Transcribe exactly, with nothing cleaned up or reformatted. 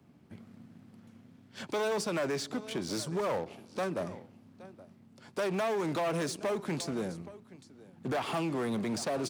But they also know their scriptures as well, don't they? They know when God has spoken to them about hungering and being satisfied.